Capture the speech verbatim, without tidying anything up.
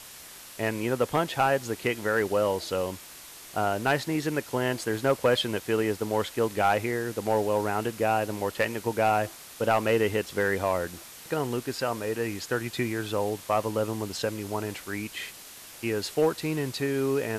And, you know, the punch hides the kick very well, so uh, nice knees in the clinch. There's no question that Fili is the more skilled guy here, the more well-rounded guy, the more technical guy, but Almeida hits very hard. Looking on Lucas Almeida, he's thirty-two years old, five eleven with a seventy-one inch reach. He is fourteen and two and